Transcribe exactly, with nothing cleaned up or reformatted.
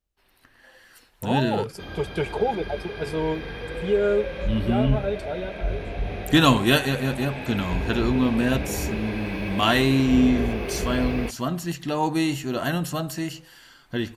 Oh, Ne, durch durch Covid, also also vier Jahre Mhm. alt, drei Jahre alt? Genau, ja, ja, ja, ja, genau. Ich hatte irgendwann März, Mai zweiundzwanzig, glaube ich, oder einundzwanzig, hatte ich